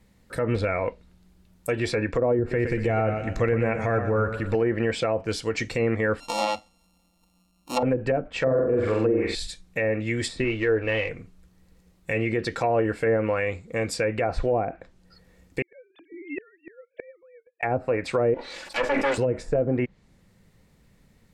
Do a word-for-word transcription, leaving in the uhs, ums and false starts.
comes out. Like you said, you put all your faith in God, you put in that hard work, you believe in yourself, this is what you came here for. When the depth chart is released and you see your name and you get to call your family and say, guess what? Because you're, you're a family of athletes, right? I think there's like seventy